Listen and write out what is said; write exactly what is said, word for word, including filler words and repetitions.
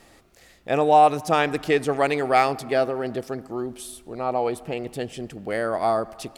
And a lot of the time, the kids are running around together in different groups. We're not always paying attention to where our particular